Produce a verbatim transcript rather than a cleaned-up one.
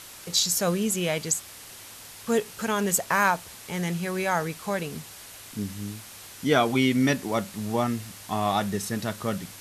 it's just so easy. I just put put on this app, and then here we are recording. Mm-hmm. Yeah, we met what one uh, at the center called